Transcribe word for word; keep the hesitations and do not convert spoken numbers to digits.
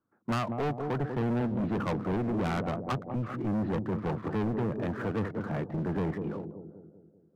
Maar ook voor degenen die zich al vele jaren actief inzetten voor vrede en gerechtigheid in de regio.